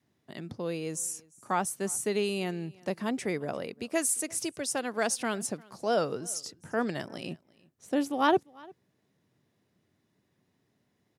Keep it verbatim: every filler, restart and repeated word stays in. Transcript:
employees across the city and the country, really, because sixty percent of restaurants have closed permanently. So there's a lot of